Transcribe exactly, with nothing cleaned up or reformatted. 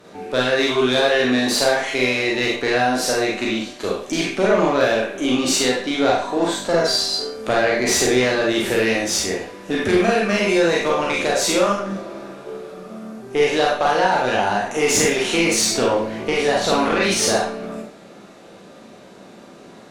para divulgar el mensaje de esperanza de Cristo y promover iniciativas justas para que se vea la diferencia. El primer medio de comunicación es la palabra, es el gesto, es la sonrisa.